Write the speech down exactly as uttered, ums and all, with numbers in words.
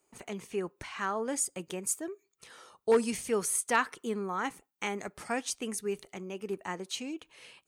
and feel powerless against them, or you feel stuck in life and approach things with a negative attitude,